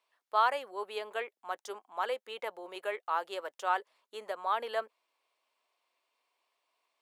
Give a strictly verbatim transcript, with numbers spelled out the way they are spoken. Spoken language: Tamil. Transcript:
பாறை ஓவியங்கள் மற்றும் மலை பீடபூமிகள் ஆகியவற்றால் இந்த மாநிலம்